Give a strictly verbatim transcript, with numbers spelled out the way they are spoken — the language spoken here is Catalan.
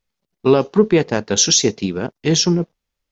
La propietat associativa és una